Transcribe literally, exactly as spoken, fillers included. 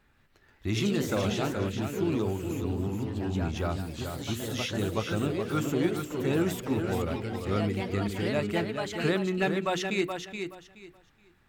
Rejimle savaşan öncü Suriye ordusunun vurulmayacağı Rus Dışişleri Bakanı ÖSO'yu terörist grup olarak görmediklerini söylerken Kremlin'den bir başka yetki